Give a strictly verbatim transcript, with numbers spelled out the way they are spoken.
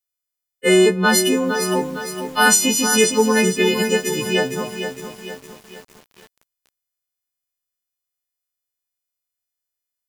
Así que como la inteligencia artificial.